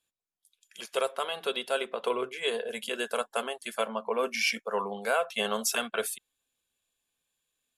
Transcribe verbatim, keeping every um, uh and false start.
Il trattamento di tali patologie richiede trattamenti farmacologici prolungati e non sempre efficaci.